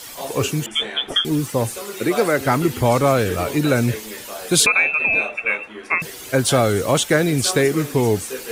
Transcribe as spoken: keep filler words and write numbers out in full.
og synes, udenfor. Og det kan være gamle potter eller et eller andet. Det, altså også gerne i en stabel på